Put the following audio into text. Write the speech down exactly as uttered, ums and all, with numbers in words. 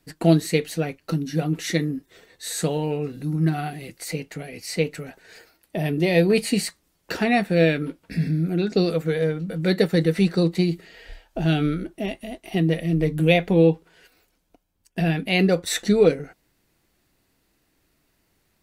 concepts like conjunction, Sol, Luna, et cetera, et cetera, um, which is kind of a, a little of a, a bit of a difficulty um, and and a grapple um, and obscure.